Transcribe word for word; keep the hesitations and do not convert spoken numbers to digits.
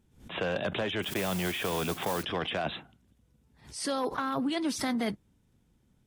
It's a, a pleasure to be on your show. I look forward to our chat. So uh, we understand that